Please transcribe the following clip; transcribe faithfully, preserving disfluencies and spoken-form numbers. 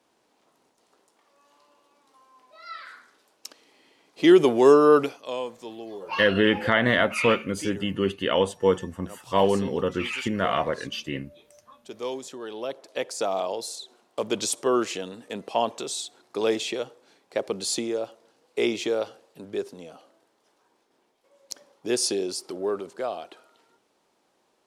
Hear the word of the Lord. Er will keine Erzeugnisse, die durch die Ausbeutung von Frauen oder durch Kinderarbeit entstehen. To those who are elect exiles of the dispersion in Pontus, Galatia, Cappadocia, Asia and Bithynia. This is the word of God.